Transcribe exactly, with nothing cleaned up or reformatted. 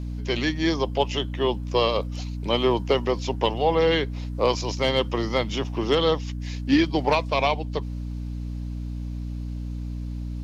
лиги, започвайки от, а, нали, от Еф Бет Суперволей, а, с нейния президент Живко Желев и добрата работа,